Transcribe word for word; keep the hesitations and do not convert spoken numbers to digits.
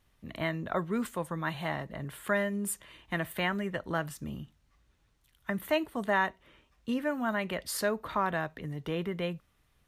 and a roof over my head and friends and a family that loves me. I'm thankful that even when I get so caught up in the day-to-day